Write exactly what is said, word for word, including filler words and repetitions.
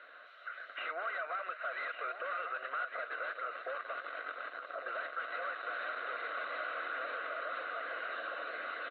Чего я вам и советую, тоже заниматься обязательно спортом. Обязательно делать зарядку.